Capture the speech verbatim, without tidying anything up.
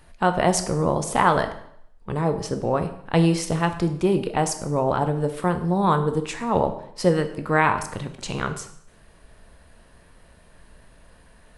of escarole salad. When I was a boy, I used to have to dig escarole out of the front lawn with a trowel so that the grass could have a chance.